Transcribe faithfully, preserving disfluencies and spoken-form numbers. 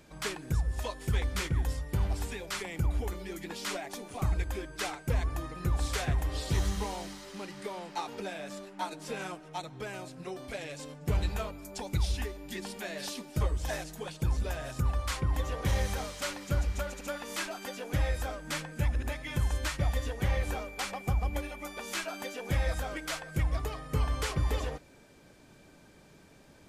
business. Fuck fake niggas. I sell game, a quarter million a track. Popping a good doc, back with a new stack. Shit wrong, money gone, I blast. Out of town, out of bounds, no pass. Running up, talking shit, get smashed. Shoot first, ask questions last. Get your hands up, turn, turn, turn, turn the shit up. Get your hands up, nigga, nigga, nigga. Get your hands up, I'm, I'm, I'm ready to rip the shit up. Get your hands up, pick up, pick up.